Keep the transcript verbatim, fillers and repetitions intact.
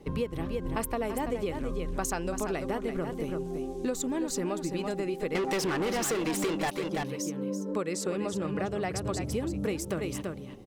de piedra hasta la edad de hierro, pasando por la edad de bronce. Los humanos hemos vivido de diferentes maneras en distintas regiones. Por eso hemos nombrado la exposición Prehistoria.